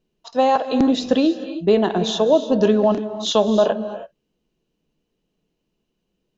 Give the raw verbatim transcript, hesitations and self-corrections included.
Softwareyndustry binne in soad bedriuwen sonder